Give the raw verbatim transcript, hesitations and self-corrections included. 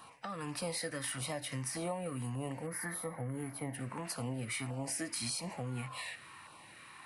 奥能建设的属下全资拥有营运公司是红叶建筑工程有限公司及新红叶。